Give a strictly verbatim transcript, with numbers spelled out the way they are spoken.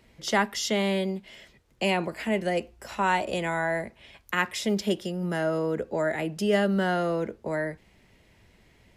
rejection, and we're kind of like caught in our action-taking mode or idea mode or